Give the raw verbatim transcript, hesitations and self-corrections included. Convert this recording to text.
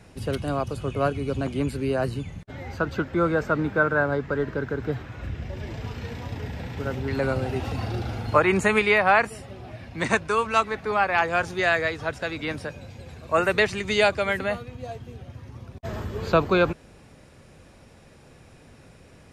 चलते हैं वापस फुटवार क्योंकि अपना गेम्स भी है आज ही। सब छुट्टी हो गया, सब निकल रहा है भाई परेड कर करके, पूरा भीड़ लगा हुआ है देखिए। और इनसे मिलिए हर्ष, मेरे दो ब्लॉग में तू आ रहा है, आज हर्ष भी आएगा, इस हर्ष का भी गेम्स है। ऑल द बेस्ट लिख दीजिएगा कमेंट में सबको।